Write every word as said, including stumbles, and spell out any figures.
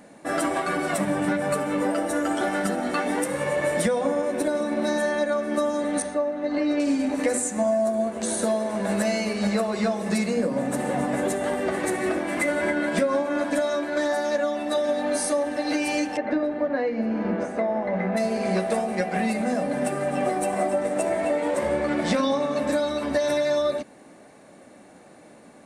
Jag drömmer om någon som är lika smart som mig och John Didion. Jag drömmer om någon som är lika dum och naiv som mig och de jag bryr mig om.